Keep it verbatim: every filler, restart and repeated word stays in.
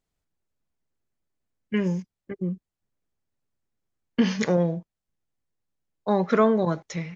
응, 응. 어, 어, 그런 것 같아.